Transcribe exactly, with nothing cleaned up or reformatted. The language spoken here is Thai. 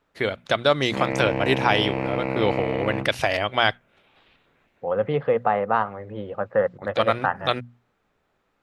คือแบบจำได้ว่ามีคอนเสิร์ตมาที่ไทยอยู่แล้วก็คือโอ้โหเป็นกระแสมากโหแล้วพี่เคยไปบ้างไหมพี่คอนเสิร์ตไมเคิลๆตอนนั้นแจ็คสันนะตอน